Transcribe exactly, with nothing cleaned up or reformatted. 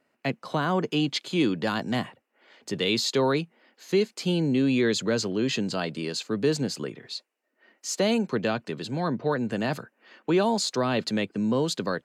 at cloud h q dot net. Today's story, fifteen New Year's resolutions ideas for business leaders. Staying productive is more important than ever. We all strive to make the most of our